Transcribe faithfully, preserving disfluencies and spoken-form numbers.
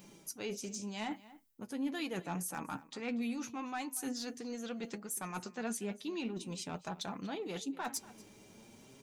w swojej dziedzinie, no to nie dojdę tam sama. Czyli jakby już mam mindset, że to nie zrobię tego sama. To teraz jakimi ludźmi się otaczam? No i wiesz, i patrz.